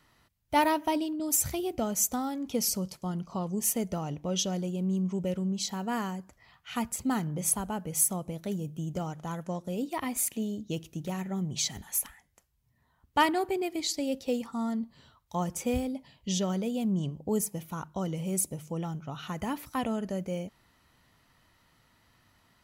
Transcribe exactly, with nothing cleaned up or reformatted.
در اولین نسخه داستان که ستوان کاووس دال با ژاله میم روبرو می شود، حتماً به سبب سابقه دیدار در واقعه اصلی یکدیگر را می شناسند. بنا به نوشته کیهان، قاتل ژاله میم عضو فعال حزب فلان را هدف قرار داده